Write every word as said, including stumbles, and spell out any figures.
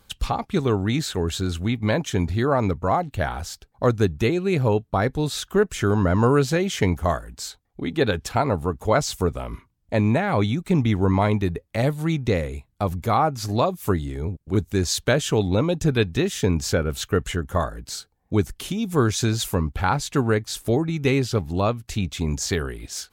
Popular resources we've mentioned here on the broadcast are the Daily Hope Bible Scripture Memorization Cards. We get a ton of requests for them. And now you can be reminded every day of God's love for you with this special limited edition set of scripture cards with key verses from Pastor Rick's forty Days of Love teaching series.